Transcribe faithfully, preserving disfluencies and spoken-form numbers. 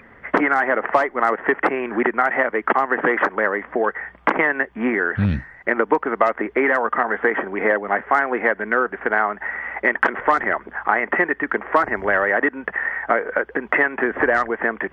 He and I had a fight when I was fifteen. We did not have a conversation, Larry, for ten years. Mm. And the book is about the eight-hour conversation we had when I finally had the nerve to sit down and confront him. I intended to confront him, Larry. I didn't uh, intend to sit down with him to